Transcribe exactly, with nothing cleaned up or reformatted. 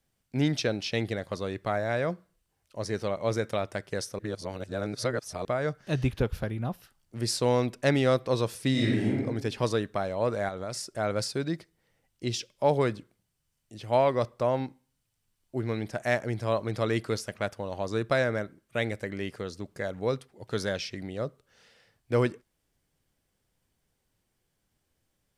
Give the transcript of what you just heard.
nincsen senkinek hazai pályája, azért, azért találták ki ezt a piacon egy ellenő szakaszálpálya. Eddig tök fair enough. Viszont emiatt az a feeling, amit egy hazai pálya ad, elvesz, elvesződik, és ahogy így hallgattam, úgymond, mintha, mintha, mintha a Lakersnek lett volna a hazai pálya, mert rengeteg Lakers dukker volt a közelség miatt, de hogy